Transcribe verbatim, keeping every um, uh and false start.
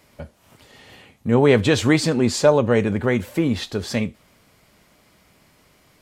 You know, we have just recently celebrated the great feast of Saint